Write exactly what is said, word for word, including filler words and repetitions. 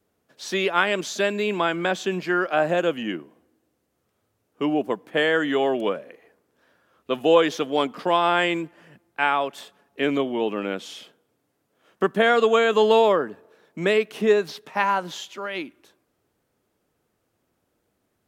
See, I am sending my messenger ahead of you, who will prepare your way. The voice of one crying out in the wilderness, prepare the way of the Lord, make his path straight.